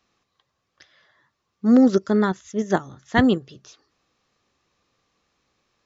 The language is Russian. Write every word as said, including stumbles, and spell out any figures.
Музыка нас связала, самим петь.